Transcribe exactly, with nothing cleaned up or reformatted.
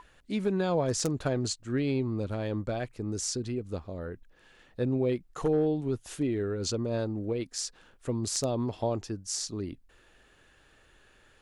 Even now I sometimes dream that I am back in the city of the heart, and wake cold with fear as a man wakes from some haunted sleep.